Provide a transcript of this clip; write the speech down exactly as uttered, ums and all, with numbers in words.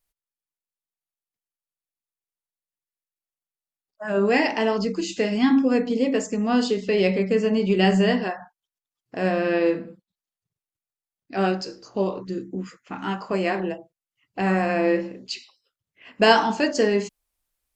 Euh, ouais, alors du coup, je fais rien pour épiler parce que moi, j'ai fait il y a quelques années du laser. Euh, euh, t- trop de ouf, enfin incroyable. Euh, tu- Bah, en fait,